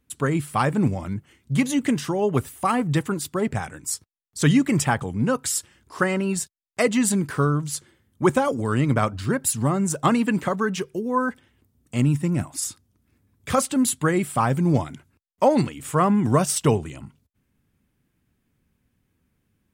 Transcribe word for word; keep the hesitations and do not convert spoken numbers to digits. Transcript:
Spray five in one gives you control with five different spray patterns, so you can tackle nooks, crannies, edges, and curves without worrying about drips, runs, uneven coverage, or anything else. Custom Spray five in one, only from Rust-Oleum.